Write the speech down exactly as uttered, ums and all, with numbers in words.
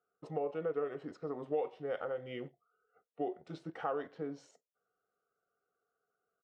It's modern. I don't know if it's because I was watching it and I knew, but just the characters